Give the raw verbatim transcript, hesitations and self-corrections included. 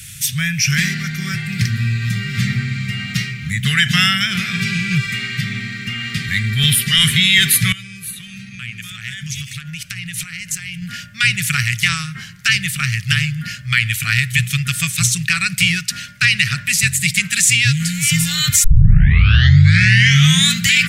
Men schreiber korten mit Olipan. Wegen was brauch ich jetzt noch? Meine Freiheit muss noch lang nicht deine Freiheit sein. Meine Freiheit ja, deine Freiheit nein. Meine Freiheit wird von der Verfassung garantiert. Deine hat bis jetzt nicht interessiert.